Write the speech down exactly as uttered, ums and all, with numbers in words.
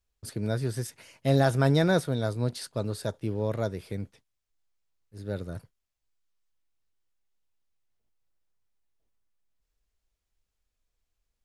Los gimnasios es en las mañanas o en las noches cuando se atiborra de gente, es verdad.